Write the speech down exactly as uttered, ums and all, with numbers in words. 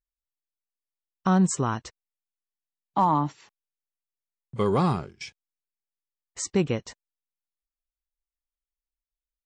Onslaught. Off. Barrage. Spigot.